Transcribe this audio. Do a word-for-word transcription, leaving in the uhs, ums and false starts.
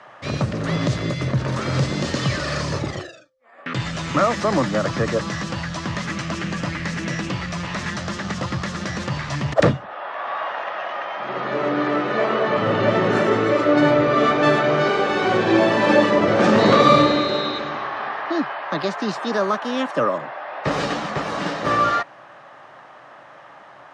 Well, someone's got to kick it. Hmm, I guess these feet are lucky after all.